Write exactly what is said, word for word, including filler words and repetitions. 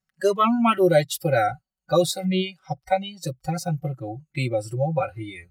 गोबां मादुराइट्सफोरा गावसोरनि हाब्थानि जोबथा सानफोरखौ दैबाज्रुमाव बारहोयो।